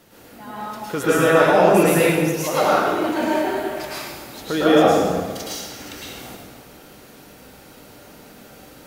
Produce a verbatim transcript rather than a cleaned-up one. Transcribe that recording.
Because they're like all in the same spot. It's pretty awesome.